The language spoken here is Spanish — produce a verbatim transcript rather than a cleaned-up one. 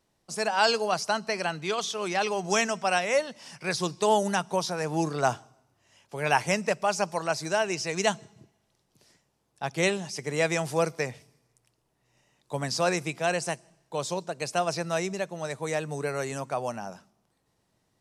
hacer algo bastante grandioso y algo bueno para él, resultó una cosa de burla. Porque la gente pasa por la ciudad y dice: mira, aquel se creía bien fuerte, comenzó a edificar esa cosota que estaba haciendo ahí. Mira cómo dejó ya el mugrero y no acabó nada.